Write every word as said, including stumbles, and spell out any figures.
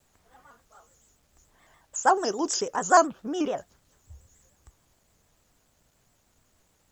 самый лучший азан в мире